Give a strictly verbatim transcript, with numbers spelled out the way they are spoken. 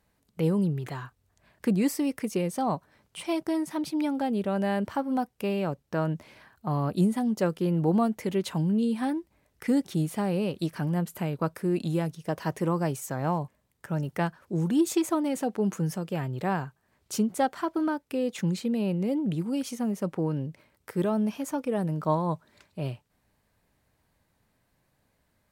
내용입니다. 그 뉴스위크지에서 최근 삼십 년간 일어난 팝음악계의 어떤 어, 인상적인 모먼트를 정리한 그 기사에 이 강남스타일과 그 이야기가 다 들어가 있어요. 그러니까 우리 시선에서 본 분석이 아니라 진짜 팝음악계의 중심에 있는 미국의 시선에서 본 그런 해석이라는 거, 예.